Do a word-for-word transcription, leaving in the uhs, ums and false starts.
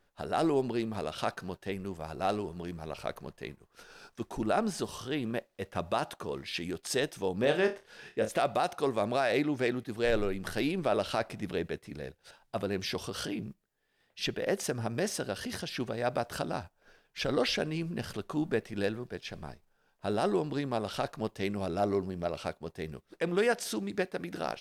הללו אומרים הלכה כמותנו, והללו אומרים הלכה כמותנו. וכולם זוכרים את הבת קול שיוצאת ואומרת, יצאה בת קול ואמרה, אילו ואילו דברי אלוהים חיים, והלכה כדברי בית הלל. אבל הם שוכחים שבעצם המסר הכי חשוב היה בהתחלה. שלוש שנים נחלקו בית הלל ובית שמאי. הללו אומרים הלכה כמותנו, הללו אומרים הלכה כמותנו. הם לא יצאו מבית המדרש.